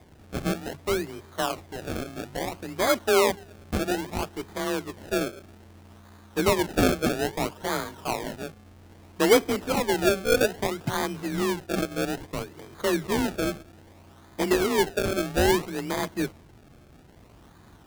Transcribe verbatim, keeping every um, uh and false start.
and the fingers crossed the head of the boss, and therefore they didn't have to carry the key. They never proved it with our parents, however. But with each other, we did it sometimes and used it administratively. So Jesus, in the illustrated version of Matthew